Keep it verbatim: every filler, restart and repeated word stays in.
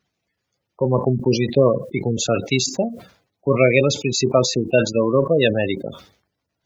Com a compositor i concertista corregué les principals ciutats d'Europa i Amèrica.